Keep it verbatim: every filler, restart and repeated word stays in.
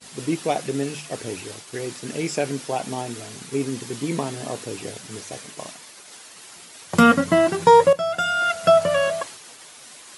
The B-flat diminished arpeggio creates an A seven flat nine ring, leading to the D minor arpeggio in the second bar.